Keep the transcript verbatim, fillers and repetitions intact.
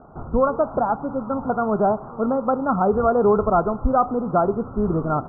थोड़ा सा ट्रैफिक एकदम खत्म हो जाए और मैं एक बारी ना हाईवे वाले रोड पर आ जाऊँ, फिर आप मेरी गाड़ी की स्पीड देखना।